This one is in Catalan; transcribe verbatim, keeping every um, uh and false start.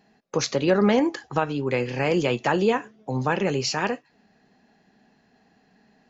Posteriorment va viure a Israel i a Itàlia, on va realitzar